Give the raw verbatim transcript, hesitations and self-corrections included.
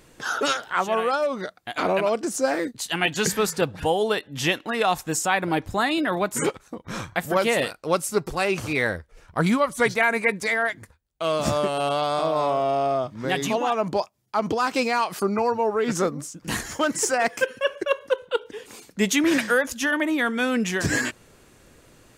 I'm Should a rogue. I, I don't know I, what to say. Am I just supposed to bowl it gently off the side of my plane, or what's? I forget. What's, what's the play here? Are you upside down again, Derek? Uh, uh now, hold on, I'm bl I'm blacking out for normal reasons. One sec. Did you mean Earth Germany or Moon Germany?